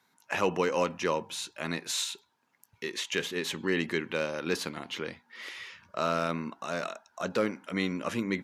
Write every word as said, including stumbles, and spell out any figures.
Hellboy Odd Jobs, and it's it's just it's a really good uh, listen actually. Um, I I don't I mean I think